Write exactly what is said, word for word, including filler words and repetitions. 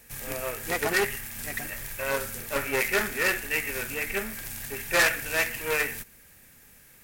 Wiekiem? Wiekiem, yes, the native of Wiekiem. His parents actually